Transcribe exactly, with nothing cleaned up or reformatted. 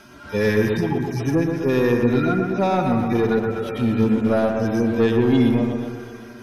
Eh, diciamo, il presidente dell'unanimità non chiede la fiducia del presidente Iovino.